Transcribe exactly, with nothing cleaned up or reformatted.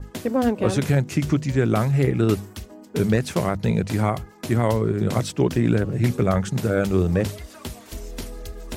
Det må han gerne. Og så kan han kigge på de der langhalede øh, matforretninger, de har. De har jo en ret stor del af hele balancen, der er noget mat.